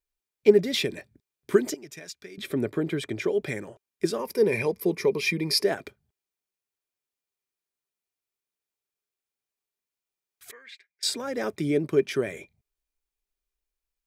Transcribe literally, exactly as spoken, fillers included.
In addition, printing a test page from the printer's control panel is often a helpful troubleshooting step. First, slide out the input tray.